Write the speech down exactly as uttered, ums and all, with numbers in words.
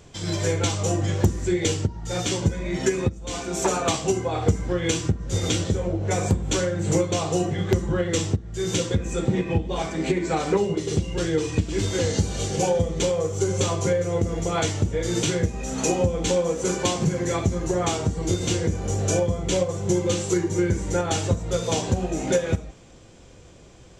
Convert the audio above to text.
And I hope you can see him. Got so many feelings locked inside, I hope I can free him. The show got some friends, well I hope you can bring them. There's a mess of people locked in cage, I know we can free them. It's been one month since I've been on the mic, and it's been one month since my pen got to rise. So it's been one month full of sleepless nights. I spent my whole damn